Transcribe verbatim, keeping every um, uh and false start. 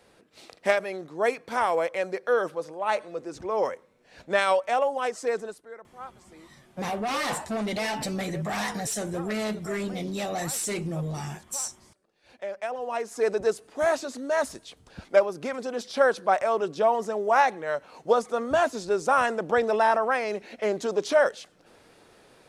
having great power, and the earth was lightened with his glory. Now, Ellen White says in the spirit of prophecy, my wife pointed out to me the brightness of the red, green, and yellow signal lights. And Ellen White said that this precious message that was given to this church by Elder Jones and Wagner was the message designed to bring the latter rain into the church.